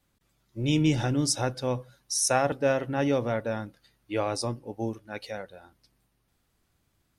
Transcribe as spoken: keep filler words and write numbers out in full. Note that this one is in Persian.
نیمی هنوز حتی سر در نیاوردند یا از آن عبور نکردهاند.